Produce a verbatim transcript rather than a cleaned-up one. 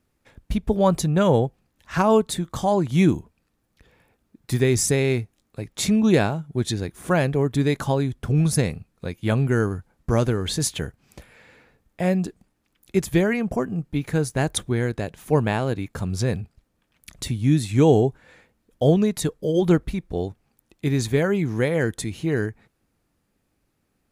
People want to know how to call you. Do they say like 친구야, which is like friend, or do they call you 동생, like younger brother or sister? And it's very important because that's where that formality comes in. To use 요 only to older people, it is very rare to hear